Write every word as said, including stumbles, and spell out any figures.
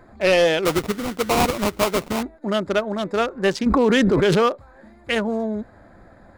Eh, lo que sí tienen que pagar en esta ocasión una entrada, una entrada de cinco euritos, que eso es un